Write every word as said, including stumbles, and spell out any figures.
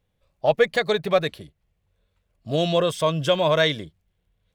ଅପେକ୍ଷା କରିଥିବା ଦେଖି ମୁଁ ମୋର ସଂଯମ ହରାଇଲି।